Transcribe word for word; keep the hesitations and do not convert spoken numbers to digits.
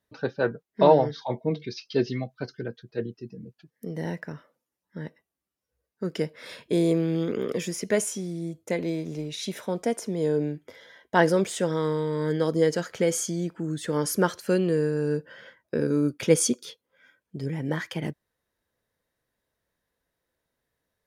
très faible. Or, on Mmh. se rend compte que c'est quasiment presque la totalité des métaux. D'accord, ouais. OK et mmh, je sais pas si tu as les les chiffres en tête, mais hem, par exemple, sur un un ordinateur classique ou sur un smartphone, heu heu, classique, de la marque à la